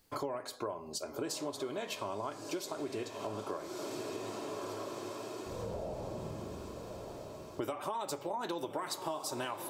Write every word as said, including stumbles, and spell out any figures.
Corax Bronze, and for this you want to do an edge highlight just like we did on the grey. With that highlight applied, all the brass parts are now